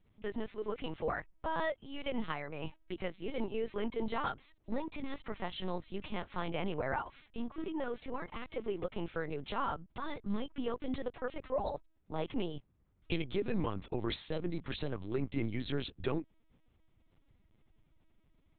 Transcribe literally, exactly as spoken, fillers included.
business was looking for, but you didn't hire me because you didn't use LinkedIn Jobs. LinkedIn has professionals you can't find anywhere else, including those who aren't actively looking for a new job, but might be open to the perfect role, like me. In a given month, over seventy percent of LinkedIn users don't